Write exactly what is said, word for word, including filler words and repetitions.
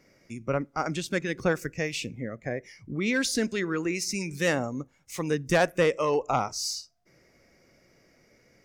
But I'm, I'm just making a clarification here, okay? We are simply releasing them from the debt they owe us.